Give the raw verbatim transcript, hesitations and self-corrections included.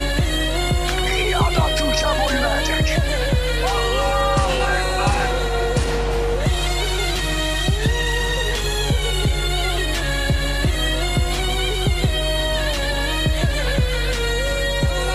Dünyada Türk'e boyun eğecek. Allahu Ekber.